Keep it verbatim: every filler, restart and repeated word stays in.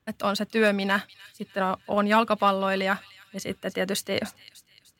että on se työ minä, sitten on jalkapalloilija ja sitten tietysti